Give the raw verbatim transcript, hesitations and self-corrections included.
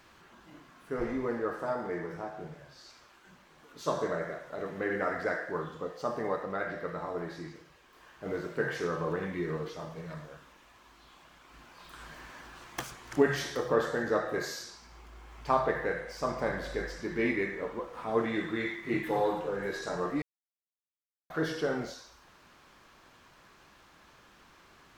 fill you and your family with happiness. Something like that. I don't, maybe not exact words, but something like the magic of the holiday season. And there's a picture of a reindeer or something on there. Which, of course, brings up this topic that sometimes gets debated. Of how do you greet people during this time of year? Christians.